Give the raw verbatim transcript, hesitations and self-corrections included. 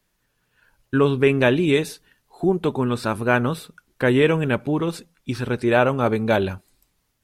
Los bengalíes, junto con los afganos, cayeron en apuros y se retiraron a Bengala.